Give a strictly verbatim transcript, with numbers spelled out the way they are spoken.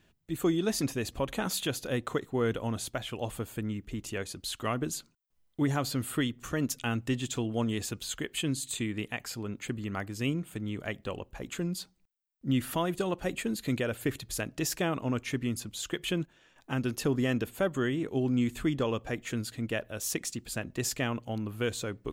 Before you listen to this podcast, just a quick word on a special offer for new P T O subscribers. We have some free print and digital one-year subscriptions to the excellent Tribune magazine for new eight dollars patrons. New five dollars patrons can get a fifty percent discount on a Tribune subscription, and until the end of February, all new three dollars patrons can get a sixty percent discount on the Verso book